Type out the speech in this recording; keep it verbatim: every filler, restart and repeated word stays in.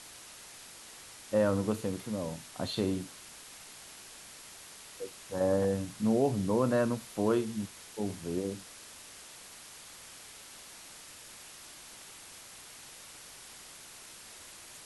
É, eu não gostei muito, não. Achei. É, não ornou, né? Não foi, não envolveu.